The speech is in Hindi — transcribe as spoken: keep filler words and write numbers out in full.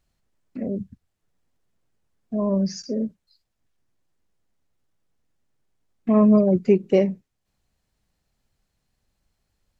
嗯，哦，是，हाँ हाँ ठीक है।